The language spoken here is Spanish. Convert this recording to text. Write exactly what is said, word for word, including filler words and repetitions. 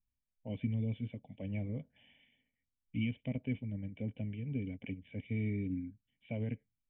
o si no lo haces acompañado. Y es parte fundamental también del aprendizaje el saber